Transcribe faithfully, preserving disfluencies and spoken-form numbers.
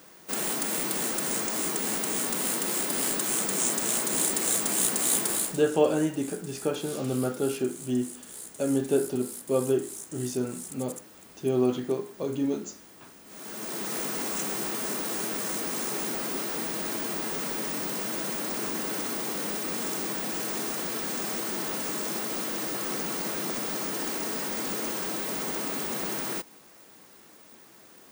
Therefore, any discussion on the matter should be admitted to the public reason, not theological arguments.